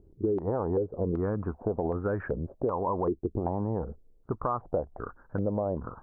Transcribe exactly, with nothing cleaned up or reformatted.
Great areas on the edge of civilization still await the pioneer, the prospector, and the miner.